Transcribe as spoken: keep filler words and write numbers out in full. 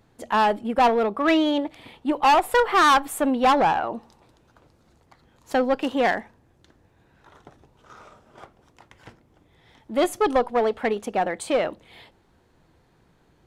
Uh, you got a little green. You also have some yellow. So look at here. This would look really pretty together too.